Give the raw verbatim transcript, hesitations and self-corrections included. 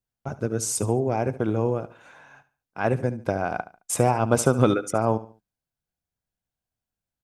واحدة بس، هو عارف اللي هو، عارف انت، ساعة مثلا ولا ساعة و-